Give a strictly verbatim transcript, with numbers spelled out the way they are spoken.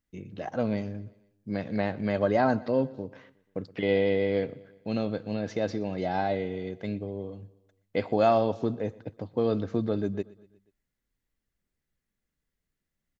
Y claro, me, me, me, me goleaban todos po- porque uno, uno decía así como, ya, eh, tengo, he jugado fut- est- estos juegos de fútbol desde